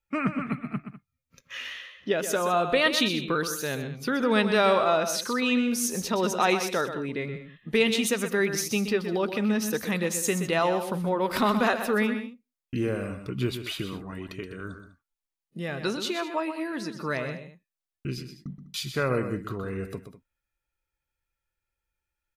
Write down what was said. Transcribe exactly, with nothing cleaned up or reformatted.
Yeah, so uh, Banshee bursts in through the window, uh, screams until his eyes start bleeding. Banshees have a very distinctive look in this. They're kind of Sindel from Mortal Kombat three. Yeah, but just pure white hair. Yeah, doesn't she have white hair, or is it gray? She's got like the gray at the...